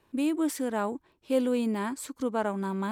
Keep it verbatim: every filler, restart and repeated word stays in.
बे बोसोराव हेल'उइना सुक्रुबाराव नामा?